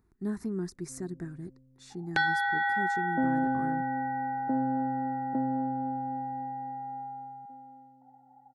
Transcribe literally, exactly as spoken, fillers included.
Nothing must be said about it, she now whispered, catching me by the arm.